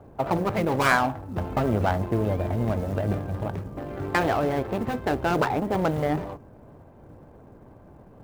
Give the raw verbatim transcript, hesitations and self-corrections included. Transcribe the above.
Không có thay đồ vào. Có nhiều bạn chưa vào vẽ nhưng mà nhận vẽ được nha các bạn. Trao dồi kiến thức từ cơ bản cho mình nè.